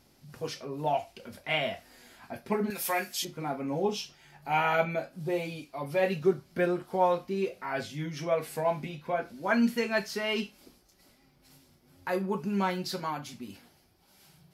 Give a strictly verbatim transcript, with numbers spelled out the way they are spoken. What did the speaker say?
push a lot of air. I've put them in the front so you can have a nose. Um, they are very good build quality as usual from BeQuelt. One thing I'd say, I wouldn't mind some R G B.